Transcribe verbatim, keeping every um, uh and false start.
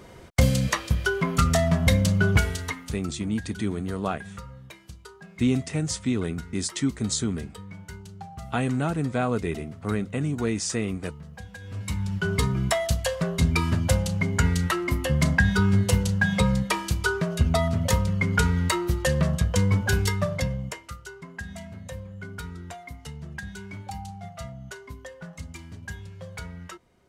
Things you need to do in your life. The intense feeling is too consuming. I am not invalidating or in any way saying that